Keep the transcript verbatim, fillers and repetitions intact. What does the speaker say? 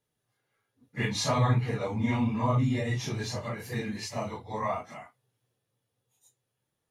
Pensaban que la Unión no había hecho desaparecer el Estado croata.